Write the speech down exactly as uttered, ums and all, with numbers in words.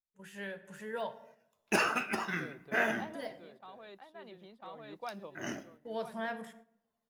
不是不是肉。对对。哎，那你平常会吃？那你平常会罐头吗？我从来不吃。